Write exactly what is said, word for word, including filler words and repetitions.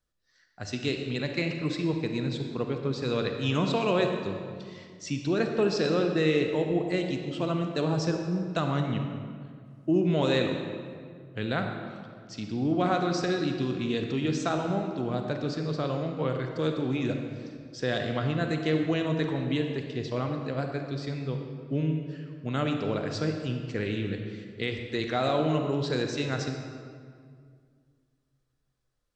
Así que mira qué exclusivos que tienen sus propios torcedores. Y no solo esto, si tú eres torcedor de Opus X, tú solamente vas a hacer un tamaño, un modelo, ¿verdad? Si tú vas a torcer y, tú, y el tuyo es Salomón, tú vas a estar torciendo Salomón por el resto de tu vida. O sea, imagínate qué bueno te conviertes que solamente vas a estar torciendo un, una vitola. Eso es increíble. Este, cada uno produce de cien a cien